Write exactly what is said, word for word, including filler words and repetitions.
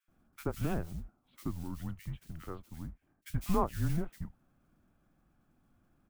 "But then," said Lord Winchelston craftily, "it's not your nephew."